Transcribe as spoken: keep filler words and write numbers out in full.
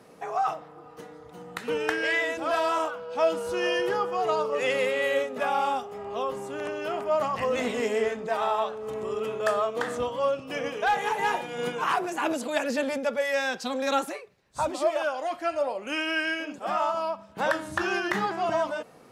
عبس عبس خويا على جال ليندا باي تشرب لي راسي. عبس شويه روك اند رول ليندا هزي فرغ.